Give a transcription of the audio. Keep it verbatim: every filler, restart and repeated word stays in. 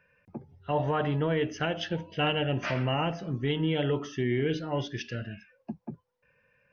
Auch war die neue Zeitschrift kleineren Formats und weniger luxuriös ausgestattet.